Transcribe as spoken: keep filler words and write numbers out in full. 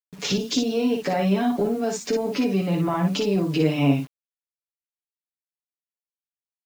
थी कि ये इकाइयां उन वस्तुओं के विनिर्माण के योग्य हैं